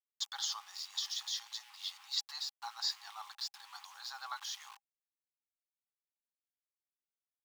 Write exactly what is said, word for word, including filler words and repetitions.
Les persones i associacions indigenistes han assenyalat l'extrema duresa de l'acció.